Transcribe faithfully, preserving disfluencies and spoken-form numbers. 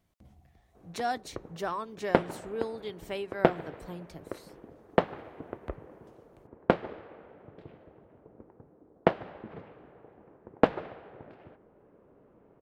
Judge John Jones ruled in favor of the plaintiffs.